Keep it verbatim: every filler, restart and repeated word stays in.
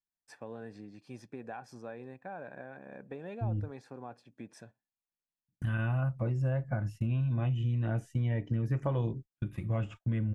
Você falando de, de quinze pedaços aí, né, cara? É, é bem legal também esse formato de pizza. Ah, pois é, cara, sim, imagina, assim, é que nem você falou, você gosta de comer